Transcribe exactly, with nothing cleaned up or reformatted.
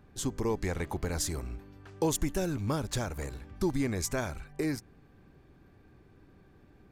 su propia recuperación. Hospital Mar Charbel, tu bienestar es